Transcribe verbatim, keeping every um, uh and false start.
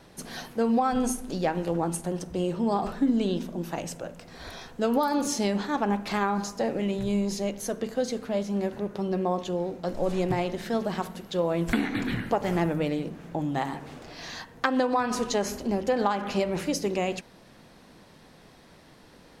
The ones, the younger ones tend to be who are who leave on Facebook. The ones who have an account don't really use it, so because you're creating a group on the module, an O D M A, they feel they have to join, but they're never really on there. And the ones who just, you know, don't like it, refuse to engage.